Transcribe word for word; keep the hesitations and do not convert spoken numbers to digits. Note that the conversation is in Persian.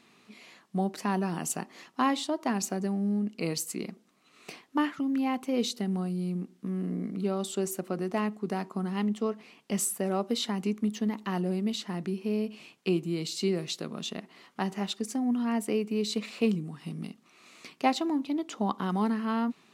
مبتلا هستن و هشتاد درصد اون ارثیه. محرومیت اجتماعی یا سوء استفاده در کودکان، همینطور اضطراب شدید میتونه علائم شبیه ای دی اچ دی داشته باشه و تشخیص اونها از ای دی اچ دی خیلی مهمه. گرچه ممکنه توامان هم